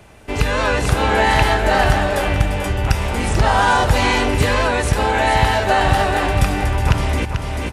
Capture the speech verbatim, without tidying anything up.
Endures forever. His love endures forever.